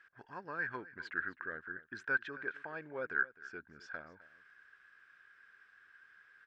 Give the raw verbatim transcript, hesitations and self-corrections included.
Well, all I hope, Mister Hoopdriver, is that you'll get fine weather, said Miss Howe.